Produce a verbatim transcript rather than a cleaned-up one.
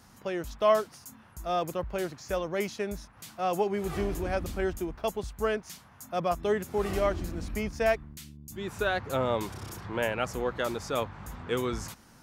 Player starts uh, with our players' accelerations. Uh, what we would do is we'll have the players do a couple sprints, about thirty to forty yards using the speed sack. Speed sack, um, man, that's a workout in itself. It was